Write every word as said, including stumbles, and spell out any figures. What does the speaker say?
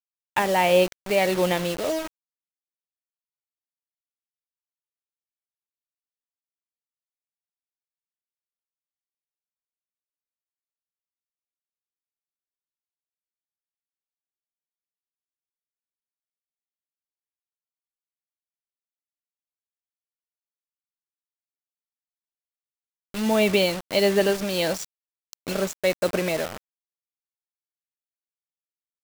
a la ex de algún amigo. Muy bien, eres de los míos. Respeto primero.